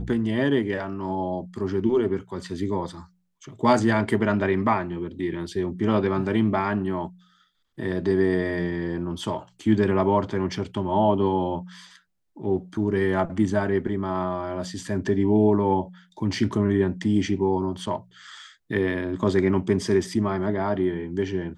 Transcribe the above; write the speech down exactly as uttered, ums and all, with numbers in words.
compagniere che hanno procedure per qualsiasi cosa, cioè quasi anche per andare in bagno, per dire, se un pilota deve andare in bagno, eh, deve, non so, chiudere la porta in un certo modo, oppure avvisare prima l'assistente di volo con cinque minuti di anticipo, non so, eh, cose che non penseresti mai magari, e invece